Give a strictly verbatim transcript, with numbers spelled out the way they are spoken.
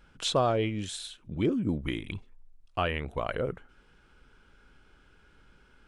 "What size will you be?" I inquired.